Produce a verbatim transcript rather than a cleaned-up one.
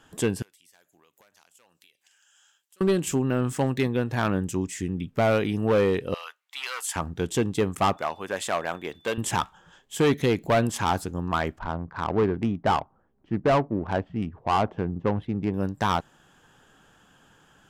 政策题材股的观察重点。中电、储能、风电跟太阳能族群，礼拜二因为呃第二场的政见发表会在下午两点登场，所以可以观察整个买盘卡位的力道。指标股还是以华城、中信电跟大